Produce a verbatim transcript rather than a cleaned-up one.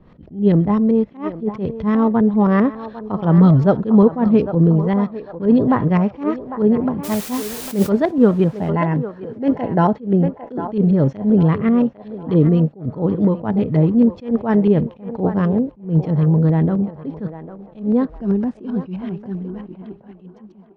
niềm đam mê khác như thể thao, văn hóa hoặc là mở rộng cái mối quan hệ của mình ra với những bạn gái khác, với những bạn trai khác. Mình có rất nhiều việc phải làm. Bên cạnh đó thì mình tự tìm hiểu xem mình là ai để mình củng cố những mối quan hệ đấy. Nhưng trên quan điểm em cố gắng mình trở thành một người đàn ông đích thực em nhé. Cảm ơn bác sĩ Hoàng Thúy Hải, cảm ơn bạn đã điện thoại đến chương trình.